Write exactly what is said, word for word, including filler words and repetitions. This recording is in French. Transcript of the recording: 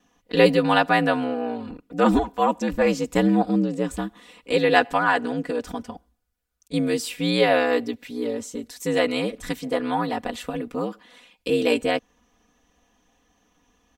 L'œil de mon lapin est dans mon, dans mon portefeuille. J'ai tellement honte de dire ça. Et le lapin a donc euh, trente ans. Il me suit euh, depuis euh, ces, toutes ces années, très fidèlement. Il n'a pas le choix, le pauvre. Et il a été